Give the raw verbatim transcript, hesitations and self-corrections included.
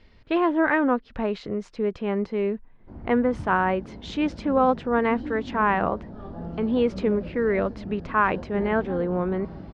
She has her own occupations to attend to, and besides, she is too old to run after a child, and he is too mercurial to be tied to an elderly woman.